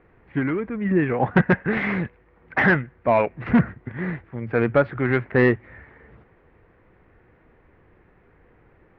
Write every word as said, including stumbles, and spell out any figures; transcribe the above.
Je lobotomise les gens. Pardon. Vous ne savez pas ce que je fais.